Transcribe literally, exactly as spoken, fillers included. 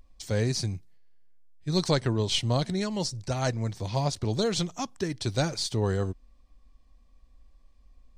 face, and he looked like a real schmuck, and he almost died and went to the hospital. There's an update to that story over